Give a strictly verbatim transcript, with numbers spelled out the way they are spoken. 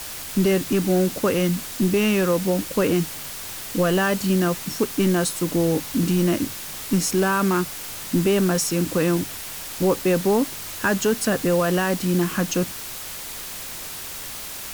nder ibonko'en be yorobonko'en wala dina fuɗɗi nastugo dina islama be masinko'en woɓɓe bo ha jotta ɓe wala dina ha jotta